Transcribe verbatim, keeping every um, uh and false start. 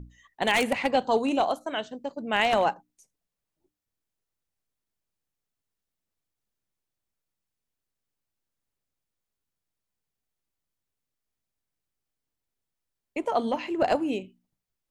انا عايزه حاجه طويله اصلا عشان تاخد معايا وقت. ايه ده، الله حلو قوي.